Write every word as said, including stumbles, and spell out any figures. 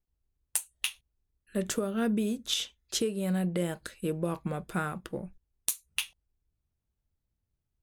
Lutwak abic ci gin adek i bok ma papo.